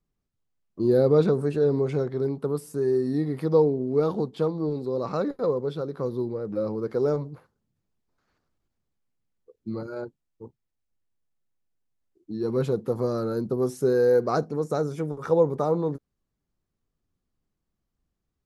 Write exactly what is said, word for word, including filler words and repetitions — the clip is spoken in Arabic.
يا باشا مفيش اي مشاكل، انت بس يجي كده وياخد شامبيونز ولا حاجه ويا باشا عليك عزومه، ده هو ده كلام. ما يا باشا اتفقنا، انت بس بعت بس عايز اشوف الخبر بتاع ارنولد